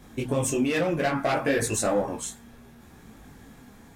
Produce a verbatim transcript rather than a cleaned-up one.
y consumieron gran parte de sus ahorros.